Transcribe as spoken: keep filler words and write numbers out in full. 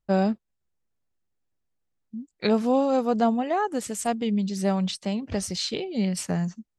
Hã? Eu vou, eu vou dar uma olhada. Você sabe me dizer onde tem pra assistir essa?